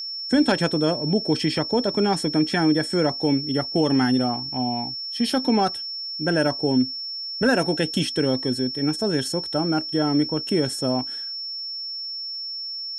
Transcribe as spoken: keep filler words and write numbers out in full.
fönt hagyhatod a, a bukó sisakot, akkor én azt szoktam csinálni, ugye fölrakom így a kormányra a sisakomat, belerakom, belerakok egy kis törölközőt. Én azt azért szoktam, mert ugye amikor kijössz a